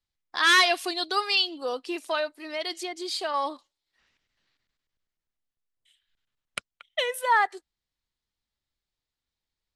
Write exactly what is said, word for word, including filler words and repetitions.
Ah, eu fui no domingo, que foi o primeiro dia de show. Exato.